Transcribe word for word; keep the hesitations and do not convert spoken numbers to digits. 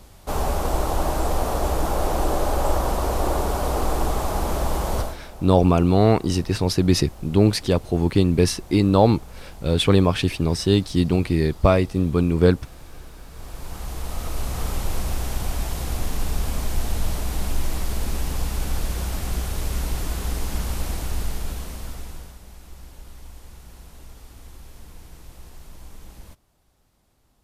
Normalement, ils étaient censés baisser. Donc, ce qui a provoqué une baisse énorme euh, sur les marchés financiers, qui est donc est pas été une bonne nouvelle.